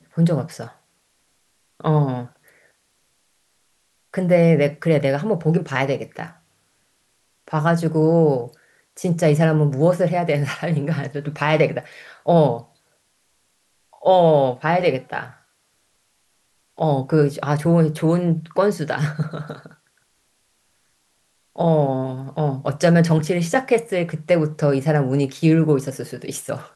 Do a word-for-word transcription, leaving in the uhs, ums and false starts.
본 적 없어. 어. 근데 내, 그래, 내가 한번 보긴 봐야 되겠다. 봐가지고, 진짜 이 사람은 무엇을 해야 되는 사람인가 좀 봐야 되겠다. 어, 어, 봐야 되겠다. 어, 그, 아, 좋은, 좋은 건수다. 어, 어, 어쩌면 정치를 시작했을 그때부터 이 사람 운이 기울고 있었을 수도 있어.